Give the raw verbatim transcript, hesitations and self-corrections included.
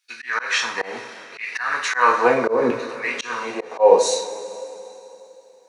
the election day, Gaetano trailed Lingo into the major media polls.